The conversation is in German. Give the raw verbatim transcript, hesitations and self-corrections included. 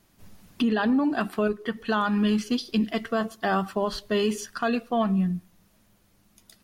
Die Landung erfolgte planmäßig in Edwards Air Force Base, Kalifornien.